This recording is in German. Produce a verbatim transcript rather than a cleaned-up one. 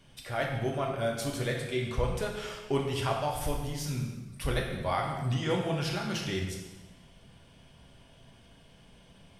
wo man äh, zur Toilette gehen konnte, und ich habe auch von diesen Toilettenwagen nie irgendwo eine Schlange stehen.